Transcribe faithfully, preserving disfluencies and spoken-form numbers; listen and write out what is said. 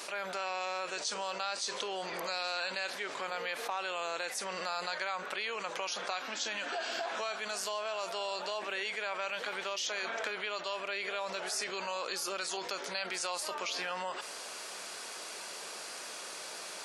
Vjerujem da, da ćemo naći tu energiju koja nam je falila recimo na, na Grand Prix-u, na prošlom takmičenju, koja bi nas dovela do dobre igre, a verujem kad bi, došla, kad bi bila dobra igra, onda bi sigurno rezultat ne bi zaostao, pošto imamo